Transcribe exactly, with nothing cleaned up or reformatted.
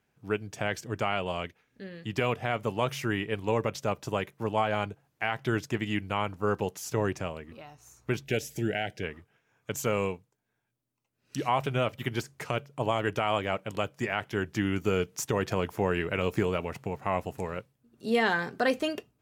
written text or dialogue. Mm. You don't have the luxury in lower budget stuff to like rely on actors giving you nonverbal storytelling. Yes. Which just through acting. And so you often enough you can just cut a lot of your dialogue out and let the actor do the storytelling for you, and it'll feel that much more powerful for it. Yeah, but I think